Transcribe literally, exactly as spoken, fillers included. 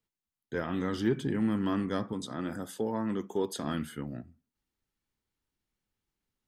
Der engagierte junge Mann gab uns eine hervorragende kurze Einführung.